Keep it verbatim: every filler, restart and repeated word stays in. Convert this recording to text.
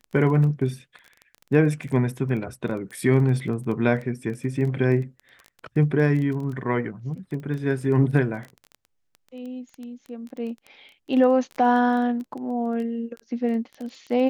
Pero bueno, pues ya ves que con esto de las traducciones, los doblajes y así siempre hay, siempre hay un rollo, ¿no? Siempre se hace un relajo. Sí, sí, siempre. Y luego están como los diferentes acentos